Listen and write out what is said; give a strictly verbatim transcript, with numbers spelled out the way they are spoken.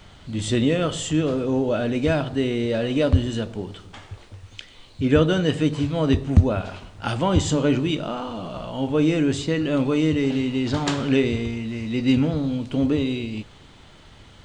du Seigneur sur, au, à l'égard des, à l'égard de ses apôtres. Il leur donne effectivement des pouvoirs. Avant, ils se sont réjouis, ah, on voyait le ciel, on voyait les, les, les, les, les, les démons tomber.